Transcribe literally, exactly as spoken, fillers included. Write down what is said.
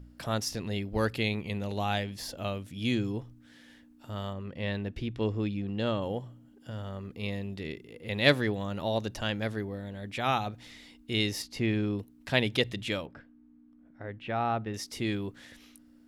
constantly working in the lives of you um, and the people who you know um, and and everyone all the time, everywhere. And our job is to kind of get the joke. Our job is to